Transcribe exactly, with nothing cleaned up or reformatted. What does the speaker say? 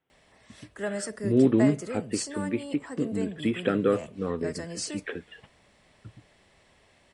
그러면서 그 깃발들은 신원이 확인된 미군 무대에 여전히 실